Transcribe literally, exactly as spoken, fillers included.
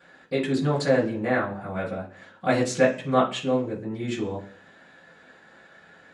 It was not early now, however. I had slept much longer than usual.